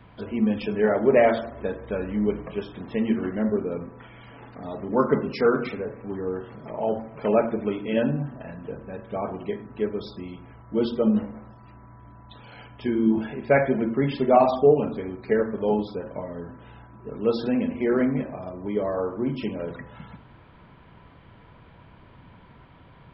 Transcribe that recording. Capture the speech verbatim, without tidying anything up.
that he mentioned there. I would ask that uh, you would just continue to remember the uh, the work of the church that we are all collectively in, and uh, that God would give, give us the wisdom to effectively preach the gospel and to care for those that are listening and hearing. Uh, we are reaching a